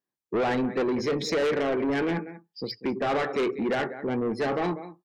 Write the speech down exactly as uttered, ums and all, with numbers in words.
La intel·ligència israeliana sospitava que Iraq planejava